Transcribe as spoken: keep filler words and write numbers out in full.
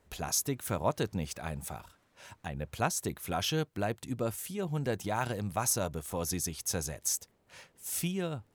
Plastik verrottet nicht einfach. Eine Plastikflasche bleibt über vierhundert Jahre im Wasser, bevor sie sich zersetzt. vierhundert